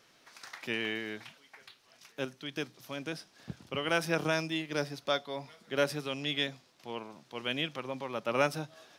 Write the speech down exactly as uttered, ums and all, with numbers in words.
que el Twitter Fuentes. Pero gracias Randy, gracias Paco, gracias Don Miguel por, por venir, perdón por la tardanza.